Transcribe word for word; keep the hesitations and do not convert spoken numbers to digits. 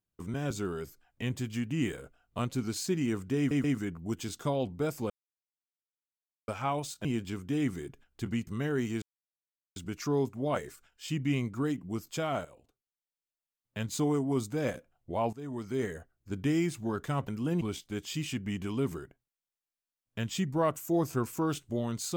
of Nazareth into Judea, unto the city of David, which is called Bethlehem, the house and lineage of David, to be Mary his betrothed wife, she being great with child. And so it was that, while they were there, the days were accomplished that she should be delivered. And she brought forth her firstborn son,